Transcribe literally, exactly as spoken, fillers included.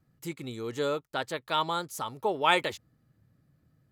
अर्थीक नियोजक ताच्या कामांत सामको वायट आशिल्लो.